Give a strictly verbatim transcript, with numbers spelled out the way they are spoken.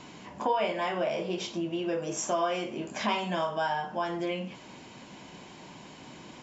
Cole and I were at H D B when we saw it, you kind of uh wondering